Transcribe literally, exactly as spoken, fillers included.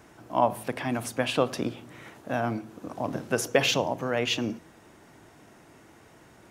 of the kind of specialty um, or the, the special operation.